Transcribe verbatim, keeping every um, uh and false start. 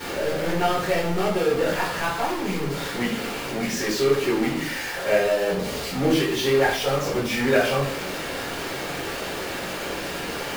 un entraînement de, de rattrapage? Oui, oui, c'est sûr que oui. Euh, moi, j'ai la chance, en fait, j'ai eu la chance